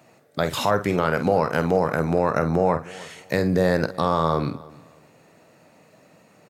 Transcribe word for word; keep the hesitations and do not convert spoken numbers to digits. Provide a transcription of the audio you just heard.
like harping on it more and more and more and more. And then um,